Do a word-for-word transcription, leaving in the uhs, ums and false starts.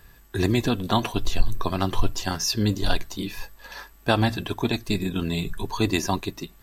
Les méthodes d'entretien, comme l'entretien semi-directif, permettent de collecter des données auprès des enquêtés.